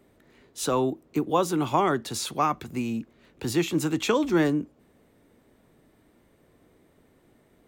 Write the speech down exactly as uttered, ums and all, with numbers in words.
So it wasn't hard to swap the positions of the children